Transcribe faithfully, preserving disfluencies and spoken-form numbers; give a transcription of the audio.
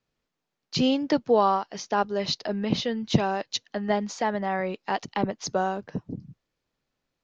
Jean Dubois established a mission church and then seminary at Emmetsburg.